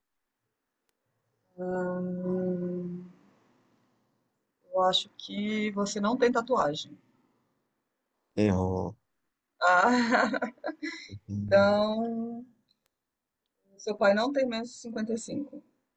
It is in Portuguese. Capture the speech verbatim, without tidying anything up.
Hum, eu acho que você não tem tatuagem. Errou. Ah, Hum, então, seu pai não tem menos de cinquenta e cinco.